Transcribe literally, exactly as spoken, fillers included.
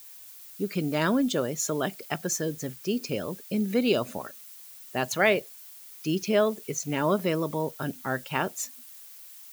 You can now enjoy select episodes of Detailed in video form. That's right, Detailed is now available on ARCAT's